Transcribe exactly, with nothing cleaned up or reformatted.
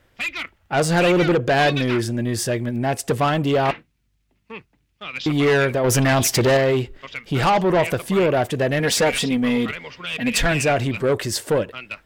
I also had a little bit of bad news in the news segment, and that's Divine Diablo. The year that was announced today. He hobbled off the field after that interception he made, and it turns out he broke his foot.